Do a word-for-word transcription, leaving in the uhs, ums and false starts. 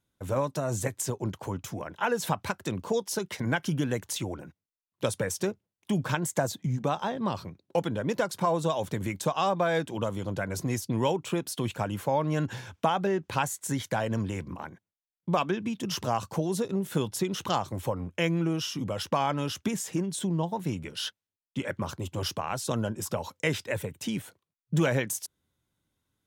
Wörter, Sätze und Kulturen. Alles verpackt in kurze, knackige Lektionen. Das Beste? Du kannst das überall machen. Ob in der Mittagspause, auf dem Weg zur Arbeit oder während deines nächsten Roadtrips durch Kalifornien. Babbel passt sich deinem Leben an. Babbel bietet Sprachkurse in vierzehn Sprachen, von Englisch über Spanisch bis hin zu Norwegisch. Die App macht nicht nur Spaß, sondern ist auch echt effektiv. Du erhältst